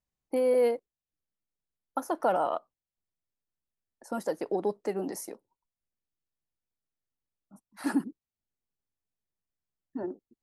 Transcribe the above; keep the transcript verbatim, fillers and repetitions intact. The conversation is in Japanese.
で、朝からその人たち踊ってるんですよ。うん。